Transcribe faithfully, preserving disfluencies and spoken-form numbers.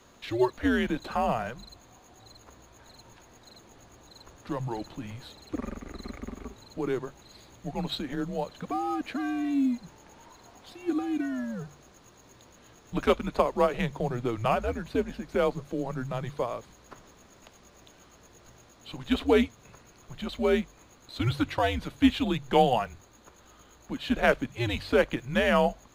short period of time. Drum roll, please. Whatever. We're going to sit here and watch. Goodbye, train. See you later. Look up in the top right-hand corner, though. nine hundred seventy-six thousand four hundred ninety-five. So we just wait. We just wait. As soon as the train's officially gone, which should happen any second now,